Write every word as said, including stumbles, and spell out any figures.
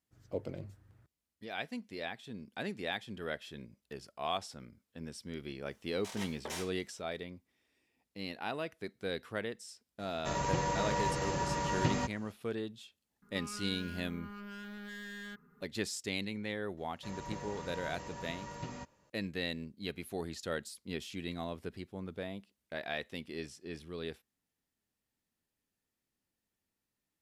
opening. Yeah, I think the action I think the action direction is awesome in this movie. Like the opening is really exciting. And I like the, the credits. Uh, I like that it's over security camera footage and seeing him like just standing there watching the people that are at the bank. And then, yeah, before he starts, you know, shooting all of the people in the bank, I, I think is is really a